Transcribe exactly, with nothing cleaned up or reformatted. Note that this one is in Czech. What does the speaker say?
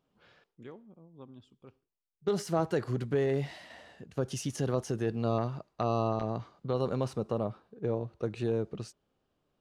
Jo, jo, za mě super. Byl svátek hudby dva tisíce dvacet jedna a byla tam Emma Smetana, jo, takže prostě